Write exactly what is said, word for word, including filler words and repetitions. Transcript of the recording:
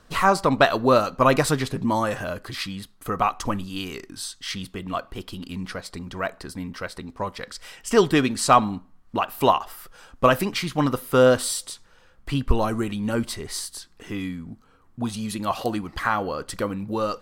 has done better work, but I guess I just admire her because she's, for about twenty years, she's been, like, picking interesting directors and interesting projects. Still doing some, like, fluff, but I think she's one of the first people I really noticed who was using her Hollywood power to go and work